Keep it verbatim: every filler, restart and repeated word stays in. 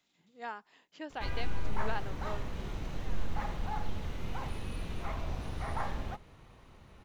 Yeah, she was like damn dulan over me.